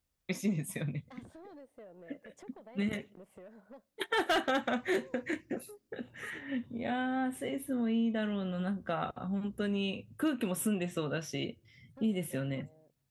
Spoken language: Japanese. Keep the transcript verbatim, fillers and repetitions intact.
美味しいですよね。あ、そうですよね。でチョコ大好きなんね。ですよ。いやー、スイスもいいだろうな。なんか、本当に空気も澄んでそうだし、いいそうですよですよね。ね。